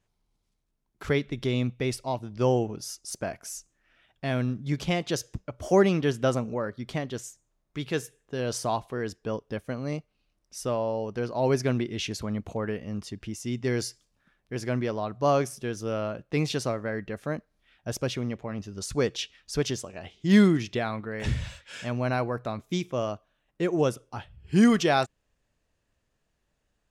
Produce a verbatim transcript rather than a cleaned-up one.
create the game based off of those specs. And you can't just, porting just doesn't work. You can't just, because the software is built differently. So there's always going to be issues when you port it into P C. There's there's going to be a lot of bugs. There's a, things just are very different, especially when you're porting to the Switch. Switch is like a huge downgrade. And when I worked on FIFA, it was a huge ass